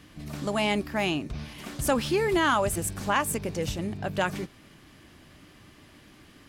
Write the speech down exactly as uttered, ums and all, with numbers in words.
Luann Crane. So here now is this classic edition of Doctor